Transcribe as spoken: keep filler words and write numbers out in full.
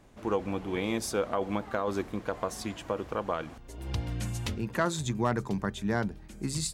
por alguma doença, alguma causa que incapacite para o trabalho. Em casos de guarda compartilhada, existe